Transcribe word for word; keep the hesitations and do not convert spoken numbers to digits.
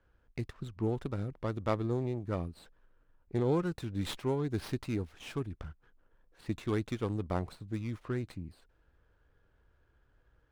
It was brought about by the Babylonian gods in order to destroy the city of Shurippak, situated on the banks of the Euphrates.